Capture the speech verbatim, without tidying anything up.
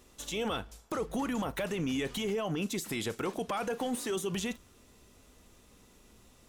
Estima? Procure uma academia que realmente esteja preocupada com seus objetivos.